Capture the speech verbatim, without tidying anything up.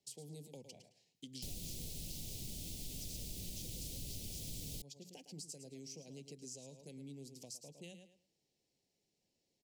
dosłownie w oczach i grzać właśnie w takim scenariuszu, a nie kiedy za oknem minus dwa stopnie.